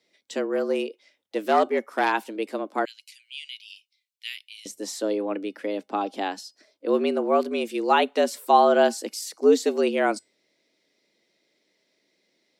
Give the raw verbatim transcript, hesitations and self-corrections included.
to really develop your craft and become a part of the community that is the So You Want to Be Creative podcast. It would mean the world to me if you liked us, followed us exclusively here on